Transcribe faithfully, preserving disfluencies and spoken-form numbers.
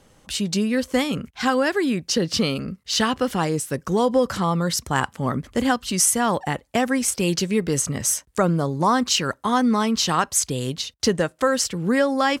You do your thing, however you cha-ching. Shopify is the global commerce platform that helps you sell at every stage of your business. From the launch your online shop stage to the first real-life